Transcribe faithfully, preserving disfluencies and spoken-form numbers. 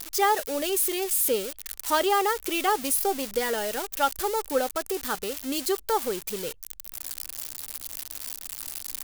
ଦୁଇହଜାର ଉଣେଇଶରେ ସେ ହରିୟାଣା କ୍ରୀଡ଼ା ବିଶ୍ୱବିଦ୍ୟାଳୟର ପ୍ରଥମ କୁଳପତି ଭାବେ ନିଯୁକ୍ତ ହୋଇଥିଲେ ।